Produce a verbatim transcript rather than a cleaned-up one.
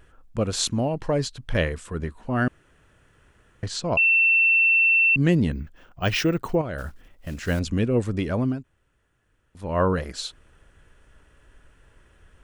but a small price to pay for the acquirement I saw. Dominion I should acquire and transmit over the element of our race.